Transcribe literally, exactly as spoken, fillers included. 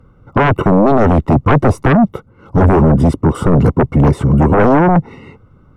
Entre une minorité protestante, environ dix pour cent de la population du royaume,